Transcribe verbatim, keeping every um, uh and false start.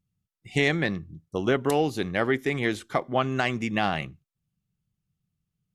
him and the liberals and everything. Here's cut one ninety-nine.